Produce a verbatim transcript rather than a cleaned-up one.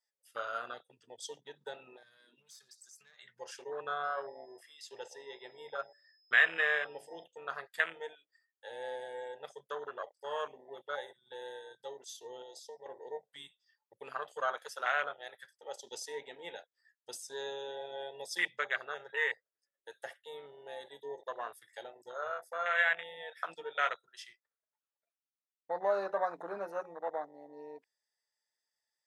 فأنا كنت مبسوط جدًا، موسم استثنائي لبرشلونة وفيه ثلاثية جميلة، مع إن المفروض كنا هنكمّل آآ ناخد دوري الأبطال وباقي ال دوري الس السوبر الأوروبي، وكنا هندخل على كأس العالم، يعني كانت هتبقى سداسية جميلة، بس آه، نصيب بقى هنعمل إيه؟ التحكيم ليه دور طبعًا في الكلام ده، فيعني الحمد لله على كل شيء. والله طبعًا كلنا زعلنا طبعًا يعني